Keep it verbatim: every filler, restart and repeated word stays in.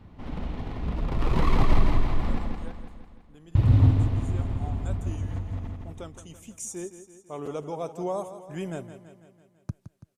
Les médicaments utilisés en A T U ont un prix fixé par le laboratoire lui-même.